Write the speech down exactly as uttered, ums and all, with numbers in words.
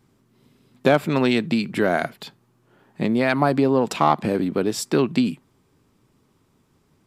Definitely a deep draft. And yeah, it might be a little top heavy, but it's still deep.